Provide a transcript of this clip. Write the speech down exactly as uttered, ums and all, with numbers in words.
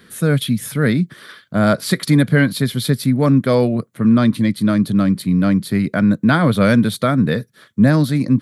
thirty-three, uh, sixteen appearances for City, one goal from nineteen eighty-nine to nineteen ninety. And now, as I understand it, Nelsy and